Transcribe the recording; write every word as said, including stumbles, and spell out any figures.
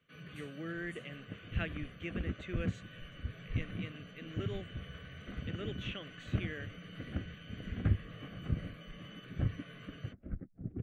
your word and how you've given it to us in, in, in little in little chunks here.